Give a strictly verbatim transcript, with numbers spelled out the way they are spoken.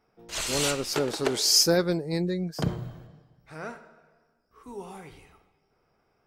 One out of seven. So there's seven endings. Huh? Who are you?